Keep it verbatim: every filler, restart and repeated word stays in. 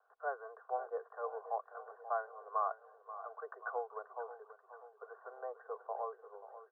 At present, one gets terrible hot and perspiring on the march, and quickly cold when halted, but the sun makes up for all evil.